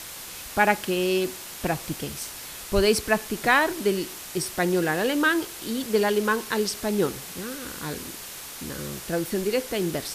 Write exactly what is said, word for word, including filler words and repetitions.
para que practiquéis. Podéis practicar del español al alemán y del alemán al español, ¿ya? Una traducción directa e inversa.